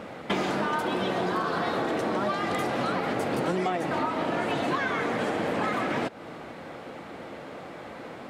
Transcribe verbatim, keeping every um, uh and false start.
Понимаю.